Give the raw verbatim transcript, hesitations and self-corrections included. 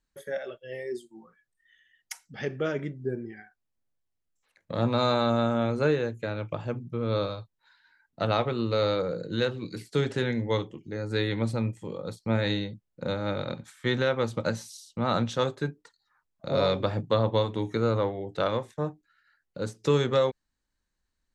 فيها الغاز وبحبها جدا يعني. انا زيك يعني بحب العاب ال- اللي هي الستوري تيلينج برضه، اللي هي زي مثلا ف- اسمها ايه، آه في لعبة اسمها اسمها انشارتد، آه اه، بحبها برضه كده لو تعرفها. ستوري بقى